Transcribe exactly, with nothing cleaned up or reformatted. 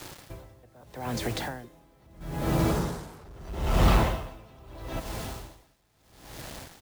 About Thrawn's return.